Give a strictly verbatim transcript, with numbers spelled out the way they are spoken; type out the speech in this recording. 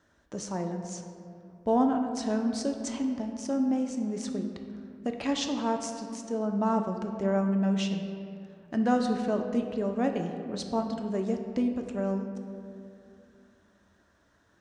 The silence, born on a tone so tender and so amazingly sweet, that casual hearts stood still and marvelled at their own emotion, and those who felt deeply already responded with a yet deeper thrill.